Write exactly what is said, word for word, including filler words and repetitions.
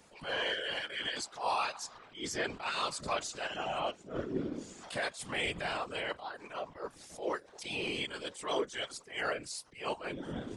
Man, it is caught. He's inbounds, touchdown. Catch made down there by number fourteen of the Trojans, Darren Spielman.